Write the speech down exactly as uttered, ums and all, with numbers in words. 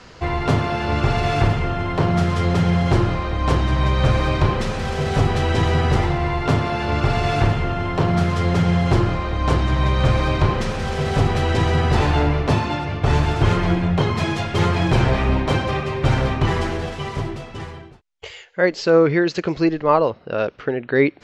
Alright, so here's the completed model. Uh, printed great.